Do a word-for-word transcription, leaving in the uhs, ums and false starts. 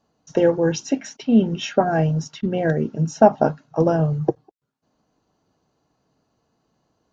There were sixteen shrines to Mary in Suffolk alone.